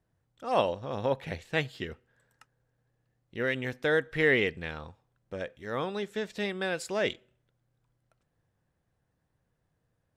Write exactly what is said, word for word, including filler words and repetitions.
Oh, oh, okay, thank you. You're in your third period now, but you're only fifteen minutes late.